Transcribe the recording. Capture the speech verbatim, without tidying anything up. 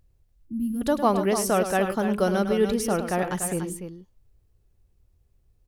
বিগত কংগ্ৰেছ চৰকাৰখন গণবিৰোধী চৰকাৰ আছিল।